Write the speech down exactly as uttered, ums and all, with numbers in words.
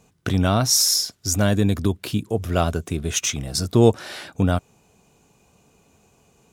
pri nas znajde nekdo, ki obvlada te veščine. Zato v